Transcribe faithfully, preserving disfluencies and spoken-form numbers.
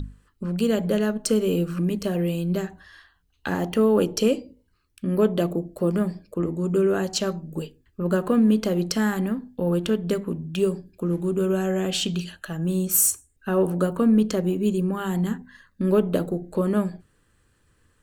vugira ddala butereevu mita lwenda ate owete ng'odda ku kkono ku luguudo lwa Kyaggwe. Vugako mita bitaano owete odde ku ddyo ku luguudo lwa Rashid Kamiisi. Awo vugako mita bibiri mu ana ng'odda ku kkono